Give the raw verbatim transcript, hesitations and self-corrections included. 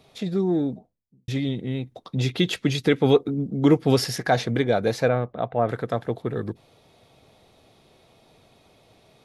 Do, de, de que tipo de trepa vo- grupo você se encaixa? Obrigado, essa era a palavra que eu tava procurando.